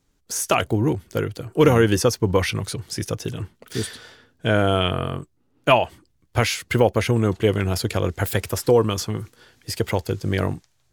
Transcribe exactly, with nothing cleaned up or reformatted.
stark oro där ute. Och det har ju visats på börsen också sista tiden. Just. Uh, ja, pers- privatpersoner upplever den här så kallade perfekta stormen som vi ska prata lite mer om